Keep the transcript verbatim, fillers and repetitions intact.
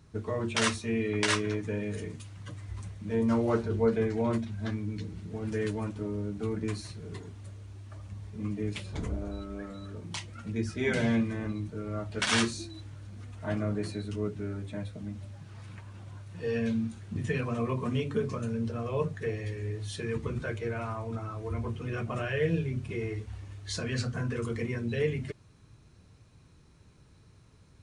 the coach, I see they they know what what they want and when they want to do this uh, in this uh, this year, and, and uh, after this, I know this is a good uh, chance for me. Eh, dice que cuando habló con Nico y con el entrenador, que se dio cuenta que era una buena oportunidad para él y que sabía exactamente lo que querían de él y que